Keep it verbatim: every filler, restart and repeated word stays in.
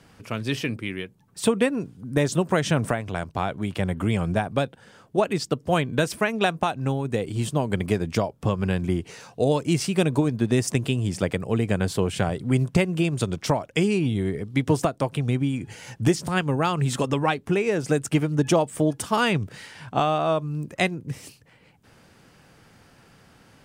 transition period. So then there's no pressure on Frank Lampard. We can agree on that. But what is the point? Does Frank Lampard know that he's not going to get the job permanently? Or is he going to go into this thinking he's like an Ole Gunnar Solskjaer? Win ten games on the trot. Hey, people start talking maybe this time around he's got the right players. Let's give him the job full time. Um, and...